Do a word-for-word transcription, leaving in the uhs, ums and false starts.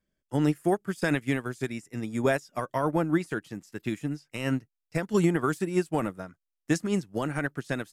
Only four percent of universities in the U S are R one research institutions, and Temple University is one of them. This means one hundred percent of